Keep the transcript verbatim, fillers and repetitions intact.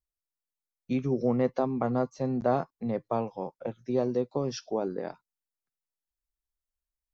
Hiru gunetan banatzen da Nepalgo Erdialdeko eskualdea.